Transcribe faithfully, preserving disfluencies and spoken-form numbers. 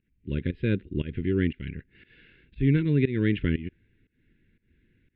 like I said, life of your rangefinder. So you're not only getting a rangefinder,